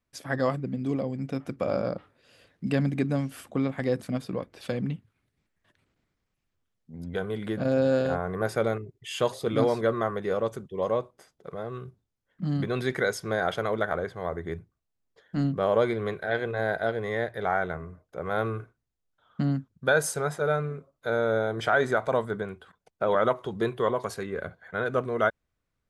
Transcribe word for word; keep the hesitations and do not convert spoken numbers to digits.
في حاجة واحدة من دول، او ان انت تبقى جامد جدا في كل الحاجات في نفس الوقت، فاهمني؟ جميل جدا. آه يعني مثلا الشخص اللي هو بس. مجمع مليارات الدولارات، تمام، امم. بدون ذكر اسماء عشان اقول لك على اسمه بعد كده، امم. بقى راجل من اغنى اغنياء العالم، تمام، امم. بس مثلا آه، مش عايز يعترف ببنته، او علاقته ببنته علاقة سيئة، احنا نقدر نقول